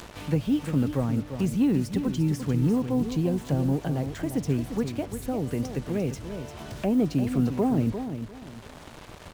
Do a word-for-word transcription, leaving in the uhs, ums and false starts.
The heat from the brine is used to produce renewable geothermal electricity, which gets sold into the grid. Energy from the brine